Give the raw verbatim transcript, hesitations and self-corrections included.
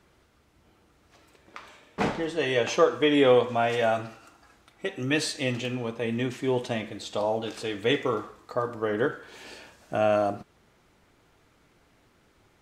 Here's a, a short video of my um, hit and miss engine with a new fuel tank installed. It's a vapor carburetor. Uh,